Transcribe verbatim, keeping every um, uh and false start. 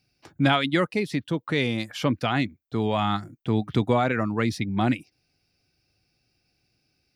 Now, in your case, it took uh, some time to uh, to to go at it on raising money.